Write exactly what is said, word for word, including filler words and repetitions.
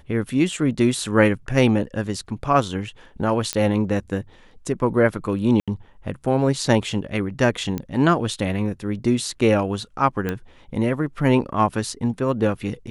He refused to reduce the rate of payment of his compositors, notwithstanding that the Typographical Union had formally sanctioned a reduction, and notwithstanding that the reduced scale was operative in every printing office in Philadelphia